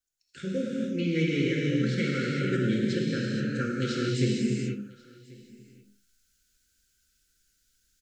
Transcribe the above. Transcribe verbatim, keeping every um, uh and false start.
เขาก็มีไอเดียเขาก็แชร์มาให้มันมีเช่นกันในชีวิตจริง